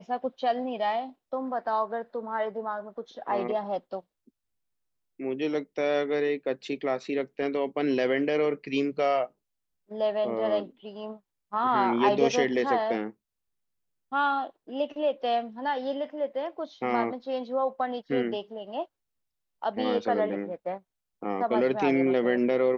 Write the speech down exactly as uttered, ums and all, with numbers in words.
ऐसा कुछ चल नहीं रहा है। तुम बताओ अगर तुम्हारे दिमाग में कुछ हाँ, आइडिया है तो। मुझे लगता है अगर एक अच्छी क्लास ही रखते हैं तो अपन लेवेंडर और क्रीम का। Lavender uh, and cream. हम्म हाँ ये दो आइडिया तो शेड ले अच्छा सकते है। हैं। हाँ लिख लेते हैं, है ना, ये लिख लेते हैं, कुछ बाद हाँ। में चेंज हुआ ऊपर नीचे हम्म। देख लेंगे। अभी हाँ ये ऐसा कर कलर लिख लेंगे। लेते हैं। हाँ समझ कलर में आ गया थीम मुझे। लेवेंडर और